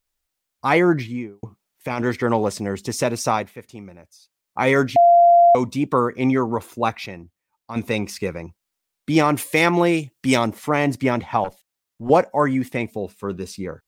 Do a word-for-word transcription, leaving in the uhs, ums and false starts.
I urge you, Founders Journal listeners, to set aside fifteen minutes. I urge you to go deeper in your reflection on Thanksgiving. Beyond family, beyond friends, beyond health, what are you thankful for this year?